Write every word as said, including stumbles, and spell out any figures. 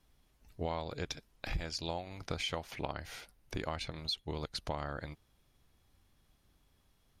While it has long the shelf life, the items will expire in